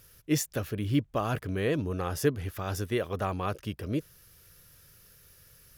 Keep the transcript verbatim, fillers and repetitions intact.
اس تفریحی پارک میں مناسب حفاظتی اقدامات کی کمی